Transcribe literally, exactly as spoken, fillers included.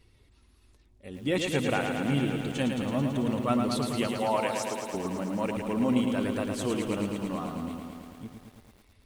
È il dieci febbraio milleottocentonovantuno quando Sofia muore a Stoccolma, e muore di polmonite all'età di soli quarantuno anni.